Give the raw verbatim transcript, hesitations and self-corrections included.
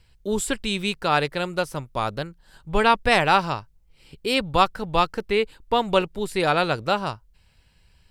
उस टी.वी. कार्यक्रम दा संपादन बड़ा भैड़ा हा। एह् बक्ख-बक्ख ते भंबल-भूसे आह्‌ला लगदा हा।